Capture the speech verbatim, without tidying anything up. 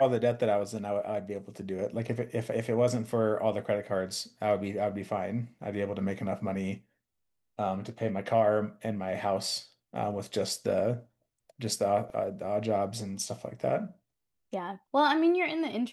all the debt that I was in, I would, I'd be able to do it. Like if it, if if it wasn't for all the credit cards, I would be I would be fine. I'd be able to make enough money um to pay my car and my house uh, with just the just the, uh, the odd jobs and stuff like that. Yeah. Well, I mean, you're in the